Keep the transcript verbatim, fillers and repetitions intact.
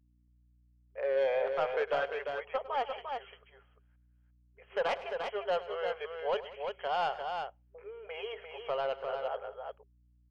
É, na verdade, muito abaixo disso. E será que o jogador pode ficar um mês com o salário atrasado?